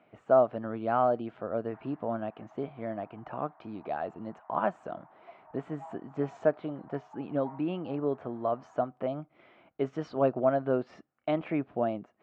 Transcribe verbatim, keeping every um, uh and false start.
itself and a reality for other people, and I can sit here and I can talk to you guys, and it's awesome. This is just such a, just, you know, being able to love something is just like one of those entry points